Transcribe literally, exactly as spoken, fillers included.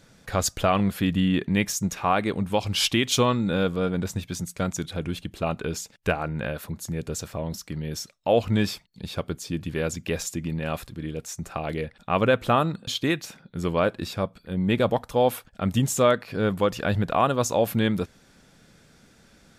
Kas Planung für die nächsten Tage und Wochen steht schon, äh, weil wenn das nicht bis ins kleinste Detail durchgeplant ist, dann äh, funktioniert das erfahrungsgemäß auch nicht. Ich habe jetzt hier diverse Gäste genervt über die letzten Tage, aber der Plan steht soweit. Ich habe äh, mega Bock drauf. Am Dienstag äh, wollte ich eigentlich mit Arne was aufnehmen. Das